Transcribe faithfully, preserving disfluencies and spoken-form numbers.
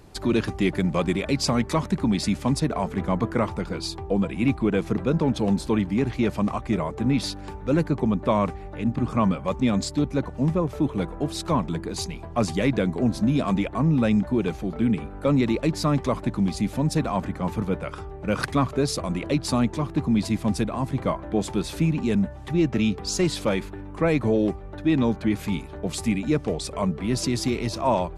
kode geteken wat deur die Uitsaai Klagtekommissie van Suid-Afrika bekragtig is. Onder hierdie kode verbind ons ons tot die weergee van akkurate nuus, billike kommentaar en programme wat nie aanstootlik, onwelvoeglik of skadelik is nie. As jy dink ons nie aan die aanlyn kode voldoen nie, kan jy die Uitsaai Klagtekommissie van Suid-Afrika verwittig. Rig klagtes aan die Uitsaai Klagtekommissie van Suid-Afrika, posbus vier een twee drie ses vyf, Craig Hall twee nul twee vier, of stuur 'n e-pos aan b c c s a